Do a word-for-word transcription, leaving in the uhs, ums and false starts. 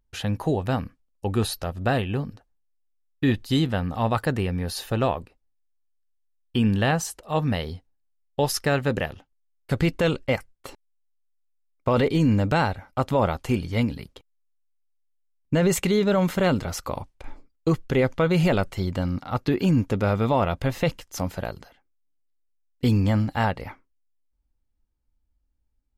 Schenkoven och Gustav Berglund. Utgiven av Akademius förlag. Inläst av mig, Oskar Webrell. Kapitel ett. Vad det innebär att vara tillgänglig. När vi skriver om föräldraskap upprepar vi hela tiden att du inte behöver vara perfekt som förälder. Ingen är det.